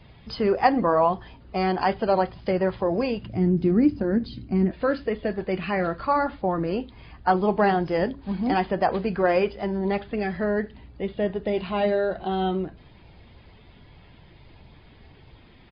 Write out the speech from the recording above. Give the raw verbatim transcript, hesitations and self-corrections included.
to Edinburgh, and I said I'd like to stay there for a week and do research. And at first they said that they'd hire a car for me. Uh, Little Brown did, mm-hmm. and I said that would be great. And then the next thing I heard, they said that they'd hire um,